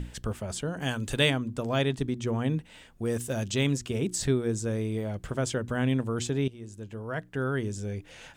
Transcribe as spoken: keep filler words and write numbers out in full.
professor, and today I'm delighted to be joined with uh, James Gates, who is a uh, professor at Brown University. He is the director, he is a